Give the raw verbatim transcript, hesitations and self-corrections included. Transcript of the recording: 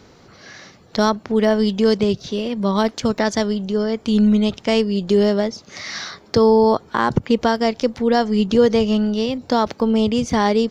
तो आप पूरा वीडियो देखिए, बहुत छोटा सा वीडियो है, तीन मिनट का ही वीडियो है बस। तो आप कृपा करके पूरा वीडियो देखेंगे तो आपको मेरी सारी